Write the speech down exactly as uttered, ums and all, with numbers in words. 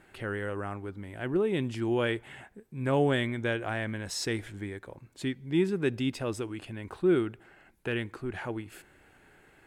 carry around with me. I really enjoy knowing that I am in a safe vehicle. See, these are the details that we can include that include how we